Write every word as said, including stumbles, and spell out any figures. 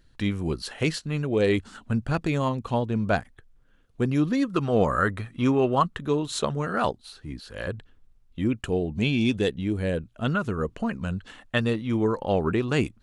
Steve was hastening away when Papillon called him back. "When you leave the morgue, you will want to go somewhere else," he said. "You told me that you had another appointment and that you were already late.